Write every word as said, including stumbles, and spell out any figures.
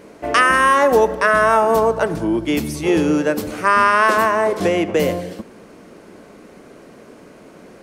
I walk out, and who gives you that high, baby?